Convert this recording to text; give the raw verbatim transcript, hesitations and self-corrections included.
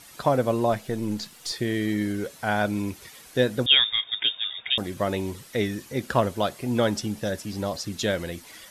kind of are likened to um, the the running is it kind of like nineteen thirties Nazi Germany.